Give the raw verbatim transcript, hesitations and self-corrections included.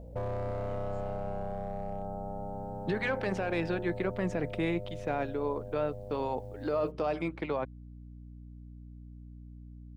Yo quiero pensar eso, yo quiero pensar que quizá lo, lo adoptó, lo adoptó alguien que lo